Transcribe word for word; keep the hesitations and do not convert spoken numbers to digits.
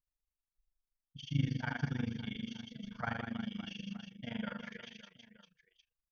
She is actively engaged in private mediation and arbitration.